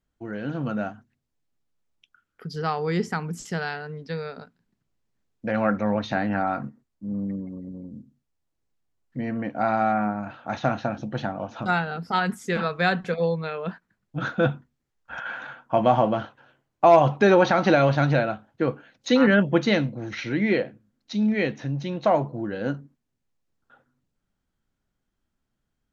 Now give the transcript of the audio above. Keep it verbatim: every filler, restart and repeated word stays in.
古人什么的。不知道，我也想不起来了。你这个等一会儿，等会儿我想一想啊。嗯，明明啊啊，算了算了，是不想了，我操。算了，放弃吧，不要折我们了。好吧好吧。哦，对对，我想起来了，我想起来了，就今啊，人不见古时月，今月曾经照古人。